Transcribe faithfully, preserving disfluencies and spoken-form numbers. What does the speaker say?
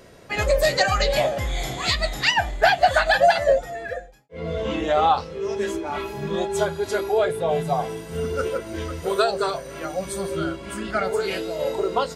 Mày cái gì đâu đi nhỉ?いや、どうですか？めちゃくちゃ怖いさ、おさん。もうなんか、いや、本当そうですね。次から次へと。これマジ